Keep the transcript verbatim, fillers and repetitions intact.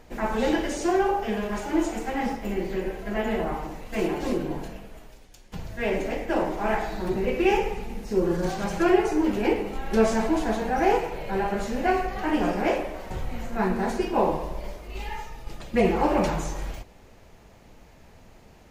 apoyándote solo en los bastones que están en el pedal de abajo. Venga, tú mismo. Perfecto. Ahora, ponte de pie, subes los bastones, muy bien. Los ajustas otra vez a la proximidad, arriba otra vez. Fantástico. Venga, otro más.